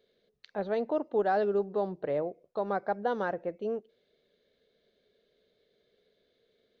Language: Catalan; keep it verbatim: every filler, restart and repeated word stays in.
Es va incorporar al Grup Bonpreu com a cap de màrqueting.